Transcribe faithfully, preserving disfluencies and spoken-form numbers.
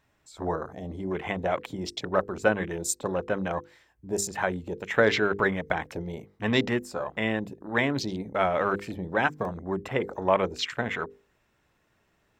were, and he would hand out keys to representatives to let them know, this is how you get the treasure, bring it back to me. And they did so. And Ramsay, uh, or excuse me, Rathbone would take a lot of this treasure.